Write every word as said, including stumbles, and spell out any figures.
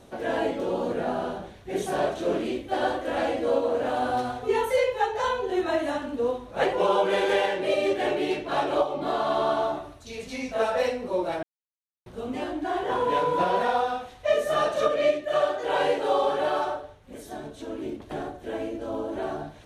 Traidora, esa cholita traidora. Y así cantando y bailando, ay pobre de mí, de mi paloma. Chichita vengo ganando. ¿Dónde andará? ¿Dónde andará? Esa cholita traidora, esa cholita traidora.